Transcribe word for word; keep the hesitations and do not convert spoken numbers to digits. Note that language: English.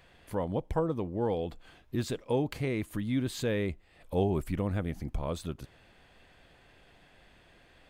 from? What part of the world is it okay for you to say, oh, if you don't have anything positive to